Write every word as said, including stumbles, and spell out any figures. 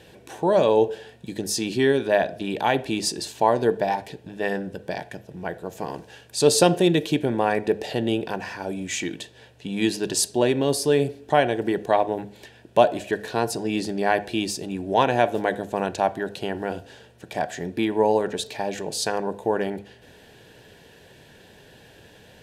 Pro, you can see here that the eyepiece is farther back than the back of the microphone. So something to keep in mind depending on how you shoot. If you use the display mostly, probably not gonna be a problem. But if you're constantly using the eyepiece and you wanna have the microphone on top of your camera for capturing B-roll or just casual sound recording,